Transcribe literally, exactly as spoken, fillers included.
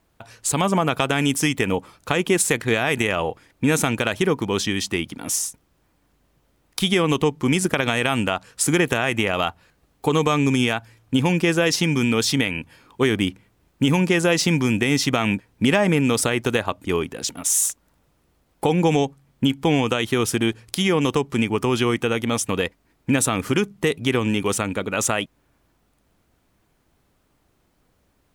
さまざまな課題についての解決策やアイデアを皆さんから広く募集していきます。企業のトップ自らが選んだ優れたアイデアは、この番組や日本経済新聞の紙面および日本経済新聞電子版未来面のサイトで発表いたします。今後も日本を代表する企業のトップにご登場いただきますので、皆さんふるって議論にご参加ください。